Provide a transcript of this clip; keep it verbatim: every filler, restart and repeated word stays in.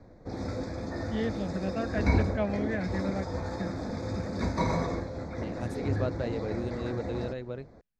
ये सोच रहा था टेंशन कम हो गया हंसी मजाक। हंसी किस बात पे आई है भाई, तुझे मुझे बताइए जरा एक बार।